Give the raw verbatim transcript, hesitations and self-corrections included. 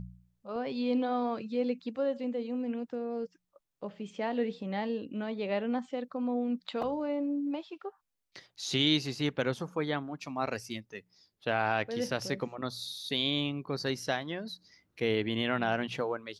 Oye, no, y el equipo de treinta y un minutos oficial, original, ¿no llegaron a hacer como un show en México? Sí, sí, sí, pero eso fue ya mucho más reciente. O sea, Fue quizás hace después. como unos cinco o seis años que vinieron a dar un show en México.